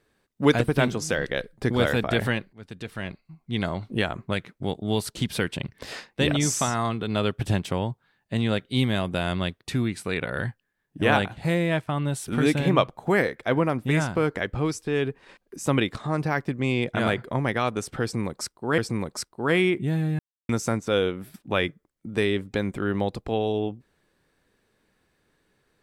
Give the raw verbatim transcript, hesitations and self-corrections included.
with the I potential surrogate to with clarify. a different with a different you know yeah like we'll we'll keep searching. Then yes. you found another potential and you like emailed them like two weeks later. Yeah, like hey, I found this person. They came up quick. I went on Facebook. Yeah. I posted. Somebody contacted me. I'm yeah. like, oh my god, this person looks great. This person looks great. Yeah, yeah, yeah. In the sense of like they've been through multiple